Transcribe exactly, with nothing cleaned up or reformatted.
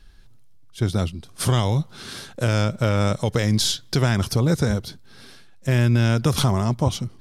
zesduizend vrouwen, uh, uh, opeens te weinig toiletten hebt. En uh, dat gaan we aanpassen.